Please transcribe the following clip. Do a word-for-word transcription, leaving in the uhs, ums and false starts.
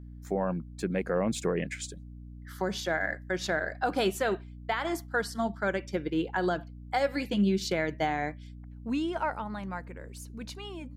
form to make our own story interesting. For sure, for sure. Okay, so that is personal productivity. I loved everything you shared there. We are online marketers, which means